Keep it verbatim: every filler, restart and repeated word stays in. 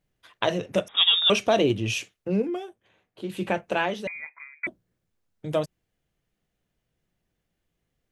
Ah, tem- tem duas paredes. Uma que fica atrás da. Então,